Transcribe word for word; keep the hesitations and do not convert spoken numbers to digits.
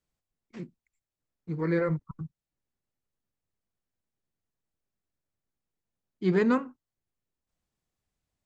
I- Igual era. ¿Y Venom?